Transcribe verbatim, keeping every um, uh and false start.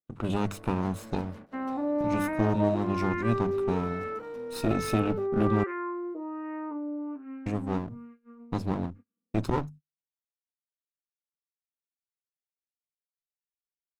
plusieurs expériences euh, jusqu'au moment d'aujourd'hui, donc euh, c'est, c'est le, le moment que je vois en ce moment. Et toi?